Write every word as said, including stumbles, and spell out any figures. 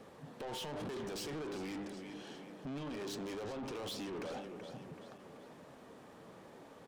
Pel sol fet de ser gratuït, no és ni de bon tros lliure.